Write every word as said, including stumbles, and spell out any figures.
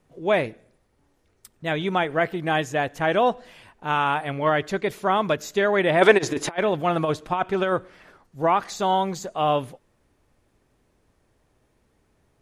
way. Now, you might recognize that title uh, and where I took it from, but Stairway to Heaven is the title of one of the most popular rock songs of